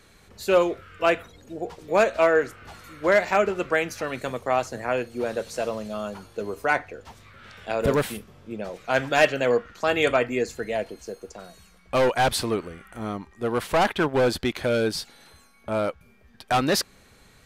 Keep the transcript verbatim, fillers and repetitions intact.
So, like, what are, where, how did the brainstorming come across, and how did you end up settling on the refractor? Out of, ref you, you know, I imagine there were plenty of ideas for gadgets at the time. Oh, absolutely. Um, the refractor was because uh, on this